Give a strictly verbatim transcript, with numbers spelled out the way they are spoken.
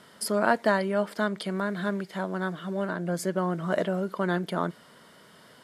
سرعت دریافتم که من هم میتوانم همان اندازه به آنها ارائه کنم که آنها.